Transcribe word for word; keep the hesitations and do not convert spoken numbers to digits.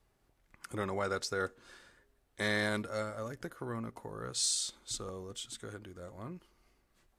I don't know why that's there. And uh, I like the Corona chorus, so let's just go ahead and do that one.